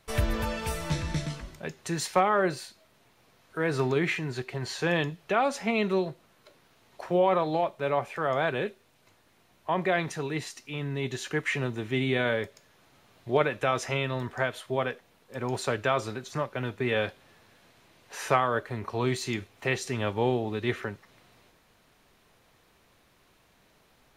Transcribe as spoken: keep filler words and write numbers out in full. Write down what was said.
As far as resolutions are concerned, it does handle quite a lot that I throw at it. I'm going to list in the description of the video what it does handle and perhaps what it, it also doesn't. It's not going to be a thorough, conclusive testing of all the different